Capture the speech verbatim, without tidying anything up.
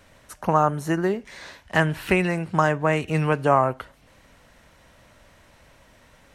clumsily and feeling my way in the dark.